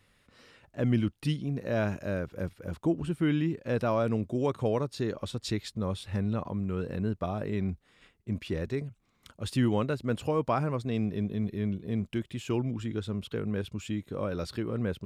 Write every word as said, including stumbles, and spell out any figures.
At melodien er, er, er, er god selvfølgelig, at der er nogle gode akkorder til, og så teksten også handler om noget andet, bare en, en pjat, ikke? Og Stevie Wonder, man tror jo bare, han var sådan en, en, en, en, en dygtig soulmusiker, som skrev en masse musik, og, eller skriver en masse